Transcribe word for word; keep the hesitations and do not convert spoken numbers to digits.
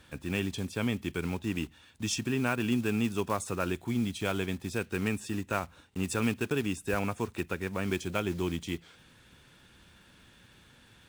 Nei licenziamenti per motivi disciplinari l'indennizzo passa dalle quindici alle ventisette mensilità inizialmente previste a una forchetta che va invece dalle dodici